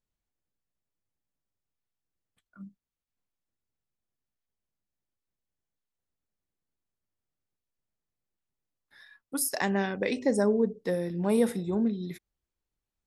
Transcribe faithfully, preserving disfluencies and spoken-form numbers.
بص، انا بقيت ازود الميه في اليوم اللي